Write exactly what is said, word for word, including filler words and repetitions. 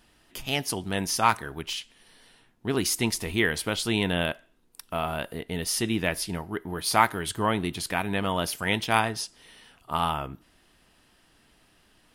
canceled men's soccer, which really stinks to hear, especially in a uh, in a city that's, you know, where soccer is growing. They just got an M L S franchise. Um,